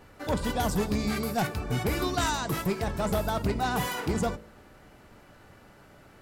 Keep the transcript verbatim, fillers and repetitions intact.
Posto de gasolina, vem do lado, tem a casa da prima Isa.